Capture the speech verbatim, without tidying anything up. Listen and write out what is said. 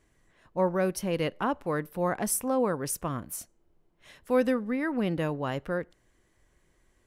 or rotate it upward for a slower response. For the rear window wiper,